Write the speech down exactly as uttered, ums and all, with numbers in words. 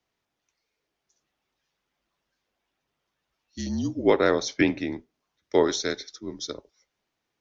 He knew what I was thinking, the boy said to himself.